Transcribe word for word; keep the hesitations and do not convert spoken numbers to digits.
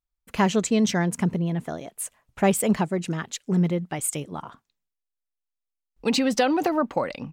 Casualty Insurance Company and Affiliates. Price and coverage match limited by state law. When she was done with her reporting,